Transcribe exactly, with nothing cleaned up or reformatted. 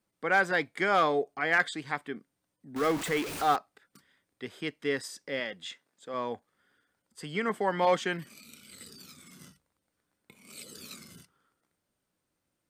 But as I go, I actually have to rotate up to hit this edge. So it's a uniform motion.